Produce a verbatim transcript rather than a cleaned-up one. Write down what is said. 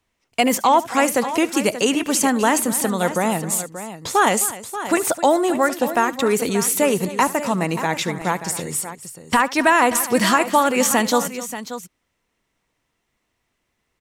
And is all priced at fifty to eighty percent less than similar brands. Plus, Quince only works with factories that use safe and ethical manufacturing practices. Pack your bags with high-quality essentials.